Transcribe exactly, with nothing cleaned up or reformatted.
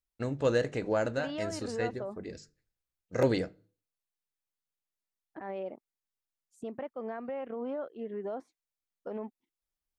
un poder que guarda Frío en y su sello ruidoso. furioso. Rubio. A ver, siempre con hambre, rubio y ruidoso, con un